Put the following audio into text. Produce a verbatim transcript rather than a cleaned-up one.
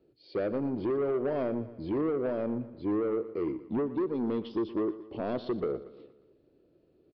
seven zero one zero one zero eight. Your giving makes this work possible.